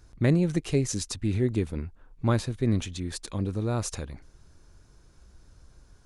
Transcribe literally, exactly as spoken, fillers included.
Many of the cases to be here given might have been introduced under the last heading.